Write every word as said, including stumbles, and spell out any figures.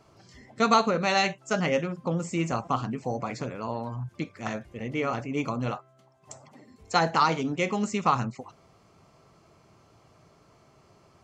咁包括咩咧？真係有啲公司就發行啲貨幣出嚟咯。必誒你呢個呢啲講咗啦，就係、是、大型嘅公司發行貨。